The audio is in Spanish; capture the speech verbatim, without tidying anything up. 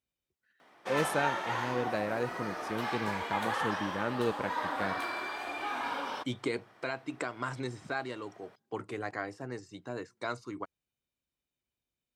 Esa es la verdadera desconexión que nos estamos olvidando de practicar. Y qué práctica más necesaria, loco, porque la cabeza necesita descanso igual.